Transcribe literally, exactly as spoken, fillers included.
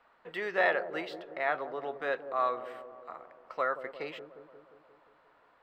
do that, at least add a little bit of uh, clarification.